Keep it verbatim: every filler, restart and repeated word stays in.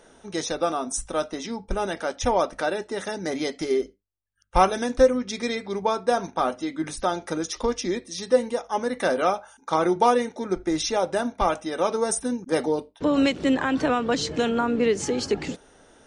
Geşedanan strateji û planeka çawa dikare têxe meriyetê. Parlamenter û cigirê gruba Dem Partiyê Gülistan Kılıçkoçyît ji dengê Amerîkayê ra karûbarên ku li pêşiya Dem Partiyê radewestin vegot. Bu metnin en temel başlıklarından birisi işte Kürt